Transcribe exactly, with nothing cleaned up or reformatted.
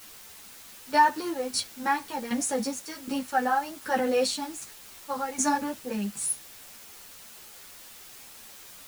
W. H. McAdams suggested the following correlations for horizontal plates.